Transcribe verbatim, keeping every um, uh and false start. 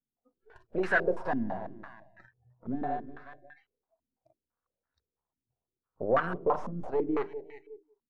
Please understand when one person's radiation